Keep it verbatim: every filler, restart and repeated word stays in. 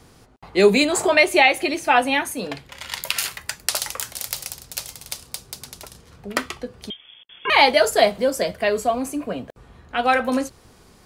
Eu vi nos comerciais que eles fazem assim. Puta que... É, deu certo, deu certo. Caiu só uns cinquenta. Agora vamos...